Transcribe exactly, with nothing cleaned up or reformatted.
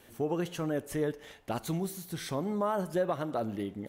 Vorbericht schon erzählt, dazu musstest du schon mal selber Hand anlegen.